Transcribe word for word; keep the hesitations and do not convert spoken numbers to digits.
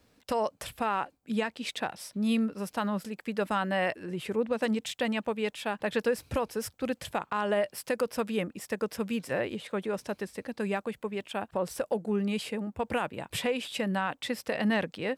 To trwa jakiś czas, nim zostaną zlikwidowane źródła zanieczyszczenia powietrza. Także to jest proces, który trwa. Ale z tego, co wiem i z tego, co widzę, jeśli chodzi o statystykę, to jakość powietrza w Polsce ogólnie się poprawia. Przejście na czyste energie